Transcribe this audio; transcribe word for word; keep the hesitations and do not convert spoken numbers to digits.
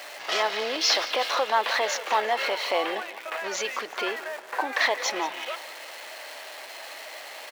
Bienvenue sur quatre-vingt-treize point neuf F M, vous écoutez Concrètement.